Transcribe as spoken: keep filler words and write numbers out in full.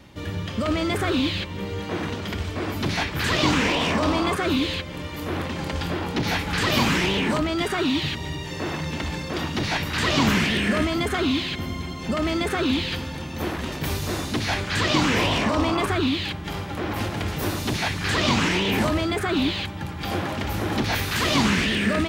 ごめんなさいね。ごめんなさいね。ごめんなさいね。ごめんなさいね。ごめんなさいね。ごめんなさいね。ごめんなさいね。ごめん